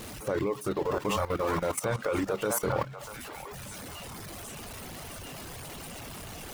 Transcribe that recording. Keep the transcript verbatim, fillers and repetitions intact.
zail lortzeko proposamen horien atzean kalitate zegoen.